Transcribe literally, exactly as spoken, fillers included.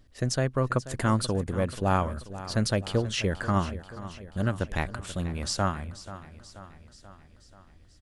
Since I broke up the council with the Red Flower, since I killed Shere Khan, none of the pack could fling me aside.